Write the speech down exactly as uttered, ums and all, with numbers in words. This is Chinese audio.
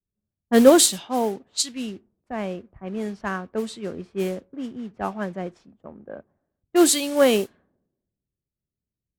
很多时候势必在台面上都是有一些利益交换在其中的，就是因为